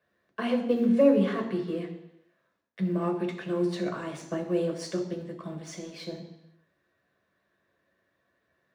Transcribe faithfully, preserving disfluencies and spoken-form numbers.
I have been very happy here. And Margaret closed her eyes by way of stopping the conversation.